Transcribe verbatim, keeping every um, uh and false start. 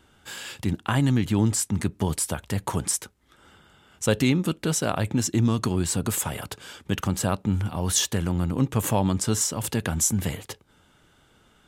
den eine Millionsten Geburtstag der Kunst. Seitdem wird das Ereignis immer größer gefeiert, mit Konzerten, Ausstellungen und Performances auf der ganzen Welt.